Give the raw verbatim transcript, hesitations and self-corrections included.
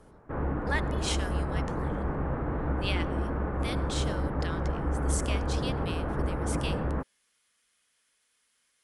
Let me show you my plan. The Abbé then showed Dantes the sketch he had made for their escape.